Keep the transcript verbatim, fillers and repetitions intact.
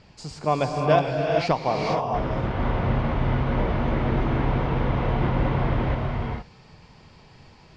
istiqamətində iş aparılır.